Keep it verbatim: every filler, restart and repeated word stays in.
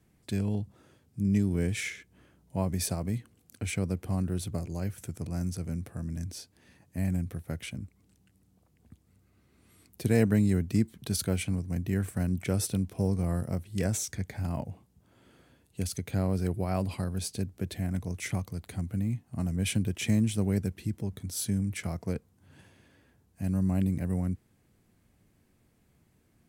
still newish Wabi Sabi, a show that ponders about life through the lens of impermanence and imperfection. Today I bring you a deep discussion with my dear friend Justin Polgar of Yes Cacao. Yes Cacao is a wild-harvested botanical chocolate company on a mission to change the way that people consume chocolate and reminding everyone